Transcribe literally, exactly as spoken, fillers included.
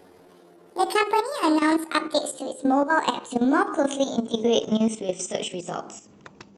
The company announced updates to its mobile app to more closely integrate news with search results.